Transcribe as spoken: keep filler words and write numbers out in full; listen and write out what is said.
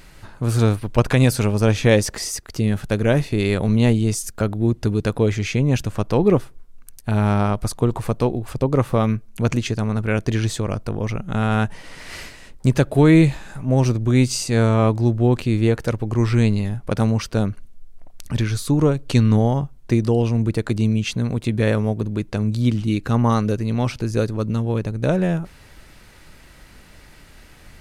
Под конец уже возвращаясь к, к теме фотографии, у меня есть как будто бы такое ощущение, что фотограф, а, поскольку фото, у фотографа, в отличие, там, например, от режиссера от того же, а, не такой, может быть, а, глубокий вектор погружения, потому что режиссура, кино, ты должен быть академичным, у тебя могут быть там гильдии, команда, ты не можешь это сделать в одного и так далее.